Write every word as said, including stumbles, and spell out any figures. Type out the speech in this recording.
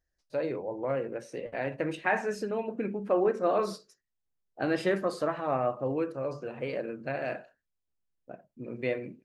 سيء والله، بس يعني انت مش حاسس ان هو ممكن يكون فوتها قصد؟ انا شايفها الصراحه فوتها قصد الحقيقه، لأن ده بيعمل